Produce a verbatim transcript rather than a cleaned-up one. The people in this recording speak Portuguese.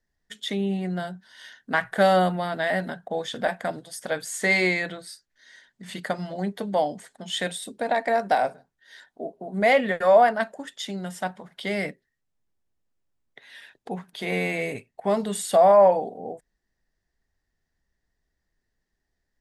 cortina, na cama, né, na coxa da cama, dos travesseiros, e fica muito bom, fica um cheiro super agradável. O, o melhor é na cortina, sabe por quê? Porque quando o sol